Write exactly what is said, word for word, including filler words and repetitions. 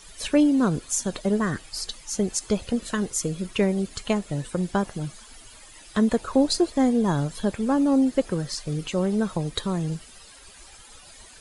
Three months had elapsed since Dick and Fancy had journeyed together from Budmouth, and the course of their love had run on vigorously during the whole time.